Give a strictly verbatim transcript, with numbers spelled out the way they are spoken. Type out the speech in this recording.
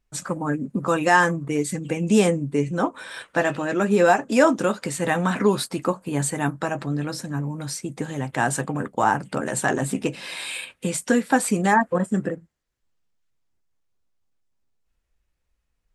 como en colgantes, en pendientes, ¿no? Para poderlos llevar, y otros que serán más rústicos, que ya serán para ponerlos en algunos sitios de la casa, como el cuarto, la sala. Así que estoy fascinada con ese emprendimiento.